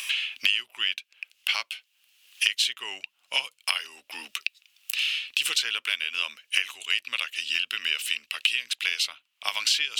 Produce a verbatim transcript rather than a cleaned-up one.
Neogrid, P A P, Exigo og I O Group. De fortæller blandt andet om algoritmer, der kan hjælpe med at finde parkeringspladser, avanceret